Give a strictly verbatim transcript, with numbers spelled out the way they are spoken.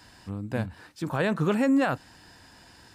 그런데 음. 지금 과연 그걸 했냐?